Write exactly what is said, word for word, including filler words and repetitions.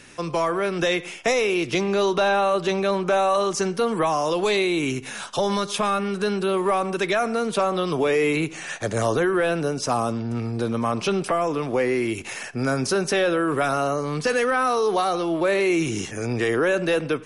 On Barren Day, hey, jingle bell, jingle bells, and then roll away. Home a chant in the run to the Gandon Shannon way, and all the rend and sand in the mansion fallen way. And then since they're round, and they roll while away, and they rend in the